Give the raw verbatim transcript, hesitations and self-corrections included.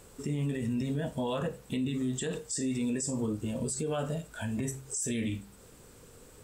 English Hindi में और individual series English में बोलते हैं। उसके बाद है खंडित श्रेणी।